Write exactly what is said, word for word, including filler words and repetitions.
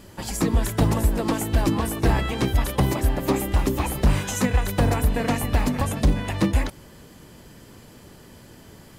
She say master, master, master, master, give me faster, faster, faster, faster. She say rasta, rasta, rasta, faster.